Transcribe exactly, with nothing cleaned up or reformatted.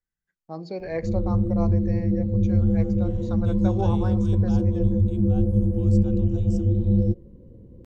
हमसे एक्स्ट्रा काम करा देते हैं या कुछ एक्स्ट्रा जो समय एक लगता है वो हमें एक उसके एक पैसे बात नहीं बोलूं देते। एक बात बोलूं बॉस का तो भाई सब